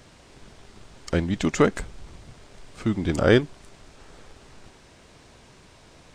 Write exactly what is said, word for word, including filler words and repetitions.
einen Videotrack, fügen den ein